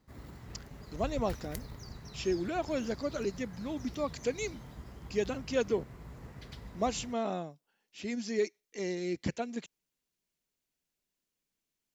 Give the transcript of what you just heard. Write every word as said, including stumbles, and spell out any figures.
אז מה נאמר כאן? שהוא לא יכול לזכות על ידי בנו וביתו הקטנים, כי ידן כי ידו. משמע שאם זה אה, קטן וקטן,